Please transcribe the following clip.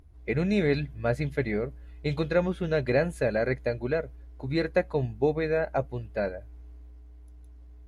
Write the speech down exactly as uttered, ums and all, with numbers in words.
En un nivel más inferior encontramos una gran sala rectangular cubierta con bóveda apuntada.